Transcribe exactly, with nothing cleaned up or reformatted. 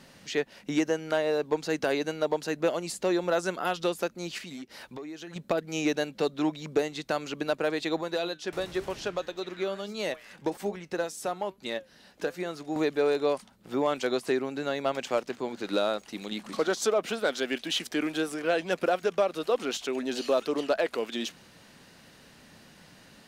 się jeden na bombsite A, jeden na bombsite B, oni stoją razem aż do ostatniej chwili, bo jeżeli padnie jeden, to drugi będzie tam, żeby naprawiać jego błędy, ale czy będzie potrzeba tego drugiego? No nie, bo Fugli teraz samotnie, trafiając w głowę białego, wyłącza go z tej rundy, no i mamy czwarty punkt dla Teamu Liquid. Chociaż trzeba przyznać, że Virtusi w tej rundzie zagrali naprawdę bardzo dobrze, szczególnie, że była to runda Eko w dziewięć